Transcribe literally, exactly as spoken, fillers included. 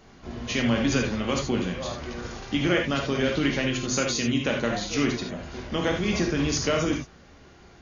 чем мы обязательно воспользуемся. Играть на клавиатуре, конечно, совсем не так, как с джойстиком, но, как видите, это не сказывает